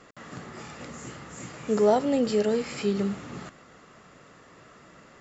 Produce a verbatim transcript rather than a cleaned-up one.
главный герой фильм